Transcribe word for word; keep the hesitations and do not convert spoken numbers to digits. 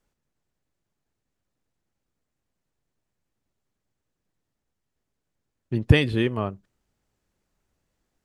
Entendi, mano.